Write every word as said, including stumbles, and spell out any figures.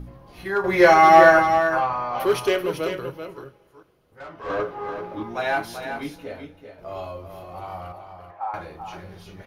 Here we are, uh, first day of November. November. November. Last, last weekend, weekend of uh, Cottage.